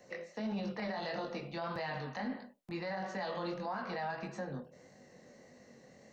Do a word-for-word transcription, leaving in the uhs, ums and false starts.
zein irteera lerrotik joan behar duten, bideratze algoritmoak erabakitzen du.